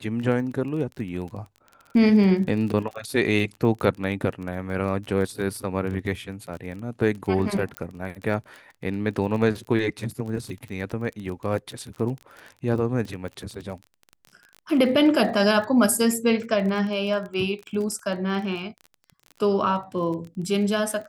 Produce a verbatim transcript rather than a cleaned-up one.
Gym join कर लूँ या तो योगा। हम्म हम्म इन दोनों में से एक तो करना ही करना है मेरा। जो ऐसे समर वेकेशन आ रही है ना, तो एक गोल हम्म सेट करना है क्या, इनमें दोनों में से कोई एक चीज़ तो मुझे सीखनी है। तो मैं योगा अच्छे से करूँ या तो मैं जिम अच्छे से जाऊँ। हाँ, डिपेंड करता है, अगर आपको मसल्स बिल्ड करना है या वेट लूज करना है तो आप जिम जा सकते